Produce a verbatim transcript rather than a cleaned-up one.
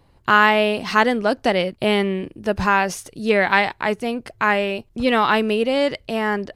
I hadn't looked at it in the past year. I, I think I, you know, I made it and